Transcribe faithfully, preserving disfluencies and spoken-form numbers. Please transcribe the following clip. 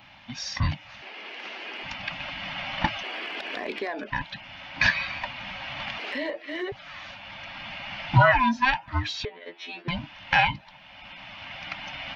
I can't. What is that person achieving?